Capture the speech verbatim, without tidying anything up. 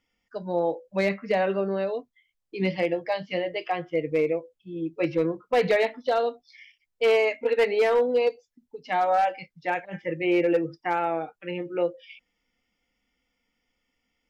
como voy a escuchar algo nuevo y me salieron canciones de Canserbero y pues yo nunca, pues yo había escuchado, eh, porque tenía un ex que escuchaba, que escuchaba Canserbero, le gustaba, por ejemplo,